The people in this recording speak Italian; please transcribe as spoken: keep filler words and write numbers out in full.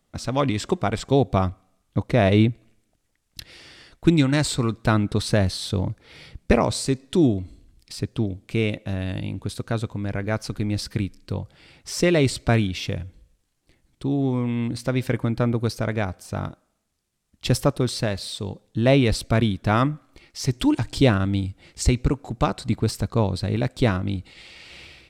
Ma se ha voglia di scopare, scopa, ok? Quindi non è soltanto sesso. Però se tu, se tu che eh, in questo caso come il ragazzo che mi ha scritto, se lei sparisce, tu mh, stavi frequentando questa ragazza, c'è stato il sesso, lei è sparita, se tu la chiami, sei preoccupato di questa cosa e la chiami